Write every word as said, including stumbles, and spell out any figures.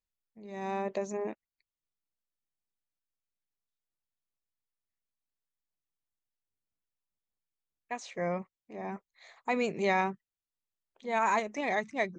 Yeah, it doesn't. That's true. Yeah. I mean, yeah. Yeah, I think I think I